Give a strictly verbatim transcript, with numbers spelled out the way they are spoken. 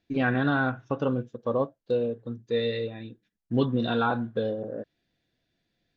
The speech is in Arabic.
يعني أنا في فترة من الفترات آه، كنت آه، يعني مدمن ألعاب